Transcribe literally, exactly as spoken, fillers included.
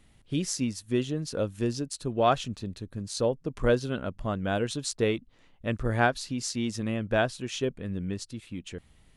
He sees visions of visits to Washington to consult the president upon matters of state, and perhaps he sees an ambassadorship in the misty future.